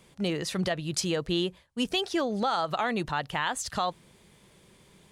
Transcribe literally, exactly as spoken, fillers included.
News from W T O P. We think you'll love our new podcast called